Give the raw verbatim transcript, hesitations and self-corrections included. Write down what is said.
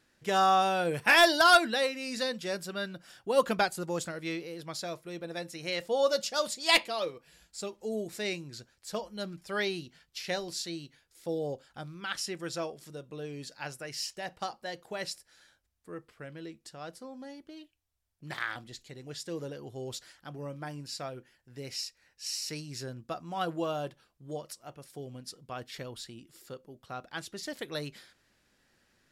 Go. Hello, ladies and gentlemen. Welcome back to the Voice Note Review. It is myself, Louis Beneventi, here for the Chelsea Echo. So all things Tottenham three, Chelsea four. A massive result for the Blues as they step up their quest for a Premier League title, maybe? Nah, I'm just kidding. We're still the little horse and will remain so this season. But my word, what a performance by Chelsea Football Club. And specifically,